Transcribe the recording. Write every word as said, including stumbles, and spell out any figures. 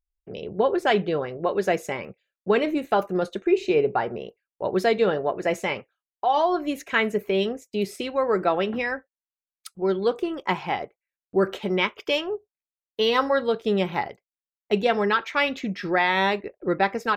me? What was I doing? What was I saying? When have you felt the most appreciated by me? What was I doing? What was I saying? All of these kinds of things. Do you see where we're going here? We're looking ahead. We're connecting and we're looking ahead. Again, we're not trying to drag, Rebecca's not